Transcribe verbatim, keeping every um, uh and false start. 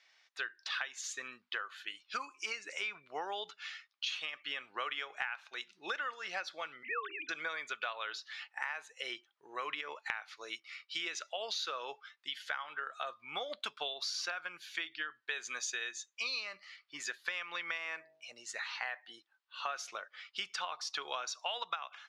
Tyson Durfee, who is a world champion rodeo athlete, literally has won millions and millions of dollars as a rodeo athlete. He is also the founder of multiple seven-figure businesses, and he's a family man, and he's a happy hustler. He talks to us all about